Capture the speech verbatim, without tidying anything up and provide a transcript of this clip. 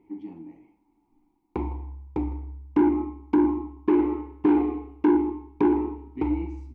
Genere. Bass